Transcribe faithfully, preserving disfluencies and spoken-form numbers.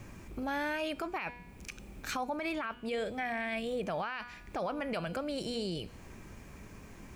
ไม่ก็แบบเขาก็ไม่ได้รับเยอะไงแต่ว่าแต่ว่ามันเดี๋ยวมันก็มีอีก